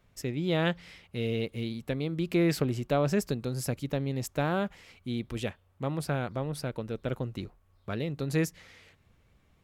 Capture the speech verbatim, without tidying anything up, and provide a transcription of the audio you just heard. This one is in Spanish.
ese día eh, eh, y también vi que solicitabas esto, entonces aquí también está y pues ya, vamos a, vamos a contratar contigo, ¿vale? Entonces